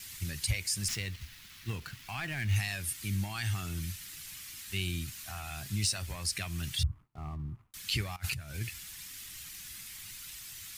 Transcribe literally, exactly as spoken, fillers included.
him a text and said, look, I don't have in my home the uh, New South Wales government um, Q R code.